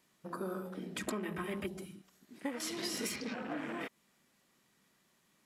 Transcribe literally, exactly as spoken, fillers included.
Donc, euh, du coup, on n'a pas répété.